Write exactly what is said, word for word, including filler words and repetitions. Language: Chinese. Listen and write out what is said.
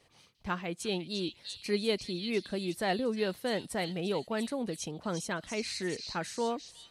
他还建议职业体育可以在六月份在没有观众的情况下开始。他说